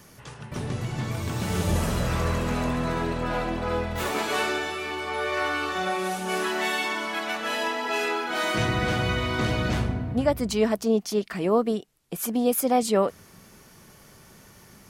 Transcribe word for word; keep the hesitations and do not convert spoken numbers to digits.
にがつじゅうはちにち火曜日、 エスビーエス ラジオ